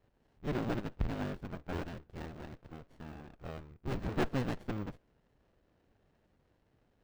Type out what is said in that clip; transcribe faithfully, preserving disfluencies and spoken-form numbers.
you know, one of the pillars of a bad idea, like, it's, uh, um, you know, definitely like some of the